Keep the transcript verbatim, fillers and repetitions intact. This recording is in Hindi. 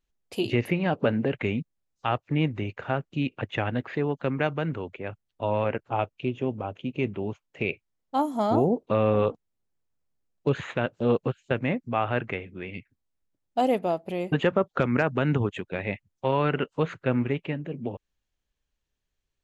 ठीक जैसे है। ही आप अंदर गई, आपने देखा कि अचानक से वो कमरा बंद हो गया, और आपके जो बाकी के दोस्त थे हाँ हाँ। वो अ, उस स, अ, उस समय बाहर गए हुए हैं। अरे बाप रे। तो जब अब कमरा बंद हो चुका है और उस कमरे के अंदर बहुत